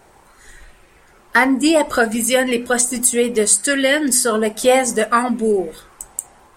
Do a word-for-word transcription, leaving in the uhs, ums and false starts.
Andy approvisionne les prostituées de Stullen sur le Kiez de Hambourg.